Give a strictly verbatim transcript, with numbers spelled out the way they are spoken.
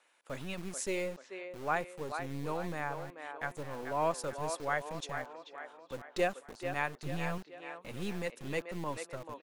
For him, he said, life was no matter after the loss of his wife and child, but death was matter to him, and he meant to make the most of it.